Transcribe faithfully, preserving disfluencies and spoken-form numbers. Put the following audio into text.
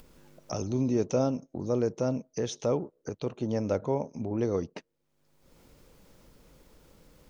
Aldundietan, udaletan ez dago etorkinendako bulegorik.